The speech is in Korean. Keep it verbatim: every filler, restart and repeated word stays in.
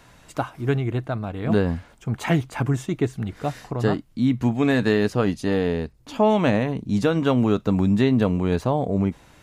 이런 얘기를 했단 말이에요. 네. 좀 잘 잡을 수 있겠습니까? 코로나? 자, 이 부분에 대해서 이제 처음에 이전 정부였던 문재인 정부에서 오미크론